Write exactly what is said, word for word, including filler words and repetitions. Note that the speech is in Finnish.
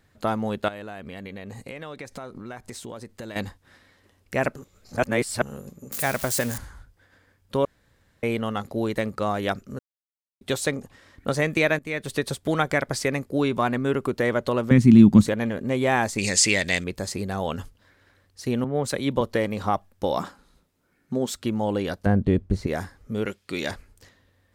tai muita eläimiä, niin en, en oikeastaan lähtisi suosittelemaan kärpässä, kärpäsen keinona kuitenkaan. Ja jos sen, no sen tiedän tietysti, että jos punakärpäs sienen kuivaa, ne myrkyt eivät ole vesiliukoisia, ne, ne jää siihen sieneen, mitä siinä on. Siinä on muun muassa iboteenihappoa, muskimolia, tämän tyyppisiä myrkkyjä.